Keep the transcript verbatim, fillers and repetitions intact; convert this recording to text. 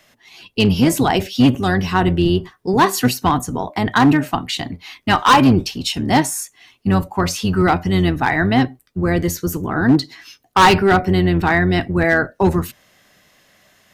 In his life, he'd learned how to be less responsible and underfunction. Now, I didn't teach him this. You know, of course, he grew up in an environment where this was learned. I grew up in an environment where over